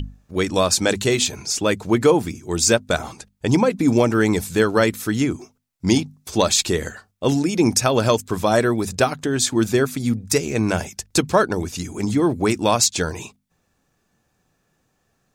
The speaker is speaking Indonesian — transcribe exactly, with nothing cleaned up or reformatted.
weight loss medications like Wegovy or Zepbound. And you might be wondering if they're right for you. Meet PlushCare, a leading telehealth provider with doctors who are there for you day and night to partner with you in your weight loss journey.